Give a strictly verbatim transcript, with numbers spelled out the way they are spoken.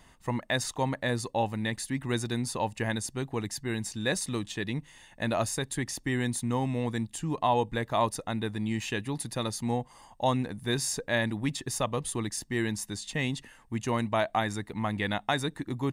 From Eskom, as of next week, residents of Johannesburg will experience less load shedding and are set to experience no more than two-hour blackouts under the new schedule. To tell us more on this and which suburbs will experience this change, we're joined by Isaac Mangena. Isaac, good